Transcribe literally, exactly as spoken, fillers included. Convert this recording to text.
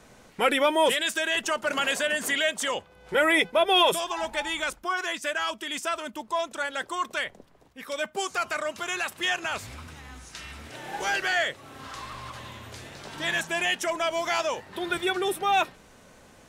Mary, vamos. Tienes derecho a permanecer en silencio. Mary, vamos. Todo lo que digas puede y será utilizado en tu contra en la corte. ¡Hijo de puta, te romperé las piernas! ¡Vuelve! ¡Tienes derecho a un abogado! ¿Dónde diablos va?